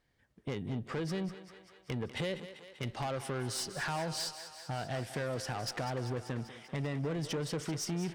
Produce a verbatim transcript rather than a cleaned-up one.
in, in prison, in the pit, in Potiphar's house, uh, at Pharaoh's house. God is with him. And then what does Joseph receive?